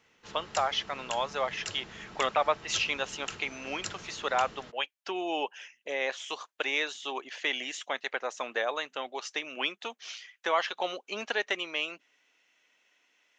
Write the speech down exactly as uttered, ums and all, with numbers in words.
fantástica no Nós. Eu acho que quando eu tava assistindo, assim, eu fiquei muito fissurado, muito é, surpreso e feliz com a interpretação dela, então eu gostei muito. Então eu acho que como entretenimento